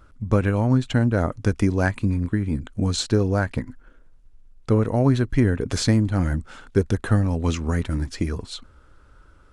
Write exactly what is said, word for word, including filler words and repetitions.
But it always turned out that the lacking ingredient was still lacking, though it always appeared at the same time that the Colonel was right on its heels.